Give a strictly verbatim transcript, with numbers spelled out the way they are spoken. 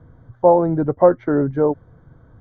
Following the departure of Joe.